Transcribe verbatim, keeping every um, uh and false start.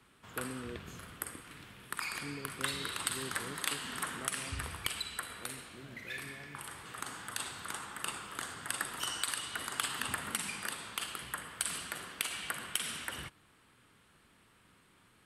können wir jetzt Modell so groß lagern und Blumenbäume haben.